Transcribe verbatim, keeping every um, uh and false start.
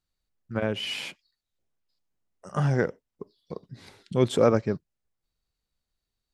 ماشي. قول سؤالك كده.